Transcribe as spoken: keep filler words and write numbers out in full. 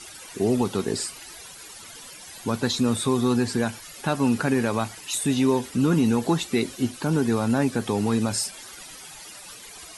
大事です。私の想像ですが、多分彼らは羊を野に残していったのではないかと思います。